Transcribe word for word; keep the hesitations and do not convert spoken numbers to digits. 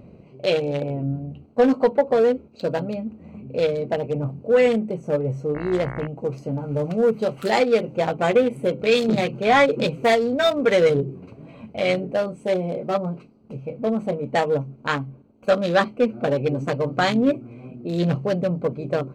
Eh, conozco poco de él, yo también, eh, para que nos cuente sobre su vida. Está incursionando mucho. Flyer que aparece, peña que hay, está el nombre de él. Entonces vamos, dije, vamos a invitarlo a Tommy Vázquez para que nos acompañe y nos cuente un poquito